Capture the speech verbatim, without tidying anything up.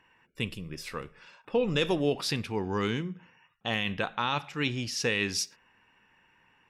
thinking this through. Paul never walks into a room and after he says,